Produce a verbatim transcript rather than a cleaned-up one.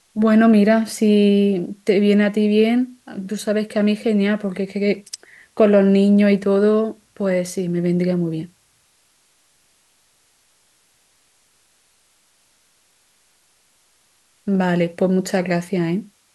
Bueno, mira, si te viene a ti bien, tú sabes que a mí genial, porque es que con los niños y todo, pues sí, me vendría muy bien. Vale, pues muchas gracias, ¿eh?